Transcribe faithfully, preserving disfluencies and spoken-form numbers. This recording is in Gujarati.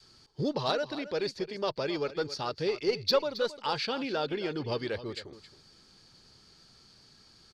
હું ભારતની પરિસ્થિતિમાં પરિવર્તન સાથે એક જબરદસ્ત આશાની લાગણી અનુભવી રહ્યો છું.